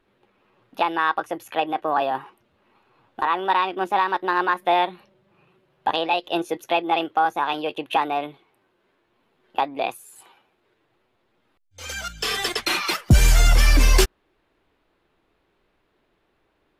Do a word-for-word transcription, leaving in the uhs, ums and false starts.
Diyan, makapag-subscribe na po kayo. Maraming maraming pong salamat mga master. Paki-like and subscribe na rin po sa aking YouTube channel. God bless.